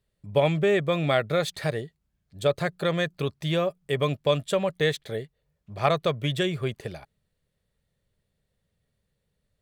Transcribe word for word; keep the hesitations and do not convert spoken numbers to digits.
ବମ୍ବେ ଏବଂ ମାଡ୍ରାସଠାରେ ଯଥାକ୍ରମେ ତୃତୀୟ ଏବଂ ପଞ୍ଚମ ଟେଷ୍ଟରେ ଭାରତ ବିଜୟୀ ହୋଇଥିଲା ।